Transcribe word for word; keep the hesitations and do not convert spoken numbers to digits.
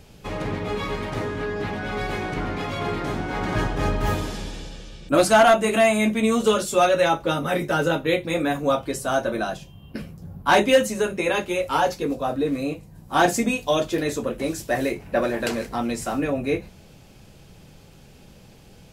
नमस्कार, आप देख रहे हैं एएनपी न्यूज और स्वागत है आपका हमारी ताजा अपडेट में। मैं हूं आपके साथ अभिलाष। आईपीएल सीजन तेरह के आज के मुकाबले में आरसीबी और चेन्नई सुपर किंग्स पहले डबल हेडर में आमने सामने होंगे।